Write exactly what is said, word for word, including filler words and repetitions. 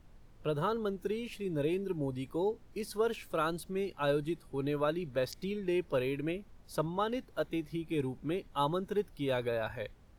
प्रधानमंत्री श्री नरेंद्र मोदी को इस वर्ष फ्रांस में आयोजित होने वाली बैस्टिल डे परेड में सम्मानित अतिथि के रूप में आमंत्रित किया गया है।